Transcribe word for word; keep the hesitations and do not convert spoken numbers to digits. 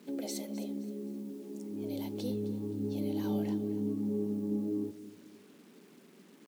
presente, en el aquí y en el ahora.